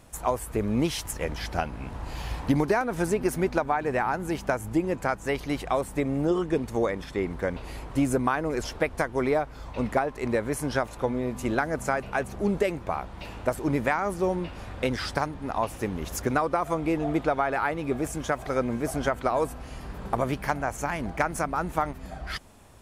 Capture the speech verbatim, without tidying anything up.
aus dem Nichts entstanden. Die moderne Physik ist mittlerweile der Ansicht, dass Dinge tatsächlich aus dem Nirgendwo entstehen können. Diese Meinung ist spektakulär und galt in der Wissenschaftscommunity lange Zeit als undenkbar. Das Universum entstanden aus dem Nichts. Genau davon gehen mittlerweile einige Wissenschaftlerinnen und Wissenschaftler aus. Aber wie kann das sein? Ganz am Anfang